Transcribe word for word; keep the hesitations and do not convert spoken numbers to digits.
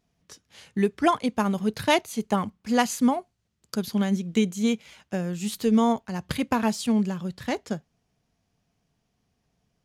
Le plan épargne retraite, c'est un placement, comme son l'indique, dédié euh, justement à la préparation de la retraite.